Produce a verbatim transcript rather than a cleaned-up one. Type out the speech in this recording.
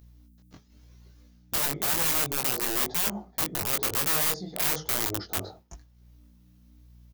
Im ehemaligen Gasometer finden heute regelmäßig Ausstellungen statt.